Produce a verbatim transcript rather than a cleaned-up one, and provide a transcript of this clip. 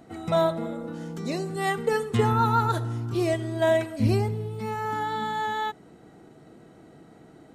Mặc nhưng em đứng đó hiền lành hiên